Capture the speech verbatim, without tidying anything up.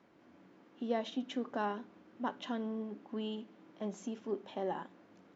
Hiyashi Chuka Makchang Gui and Seafood Paella